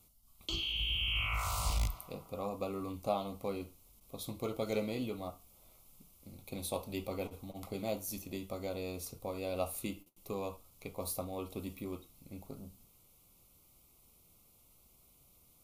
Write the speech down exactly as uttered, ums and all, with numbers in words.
Eh, però è bello lontano, poi posso un po' ripagare meglio, ma mm, che ne so, ti devi pagare comunque i mezzi, ti devi pagare se poi è l'affitto che costa molto di più. in que-